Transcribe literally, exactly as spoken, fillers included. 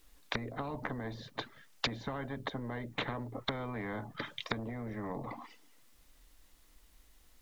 The alchemist decided to make camp earlier than usual.